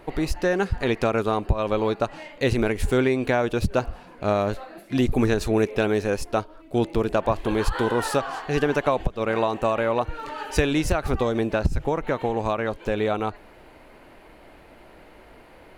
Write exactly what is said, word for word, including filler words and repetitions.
Pisteenä, eli tarjotaan palveluita esimerkiksi Fölin käytöstä, liikkumisen suunnittelemisesta, kulttuuritapahtumista Turussa ja sitä, mitä Kauppatorilla on tarjolla. Sen lisäksi mä toimin tässä korkeakouluharjoittelijana